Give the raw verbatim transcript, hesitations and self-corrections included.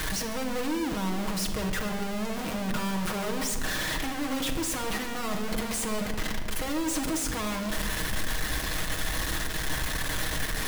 There's a really long, spiritual in our voice, and the witch beside her nodded and said, "Fairies of the sky,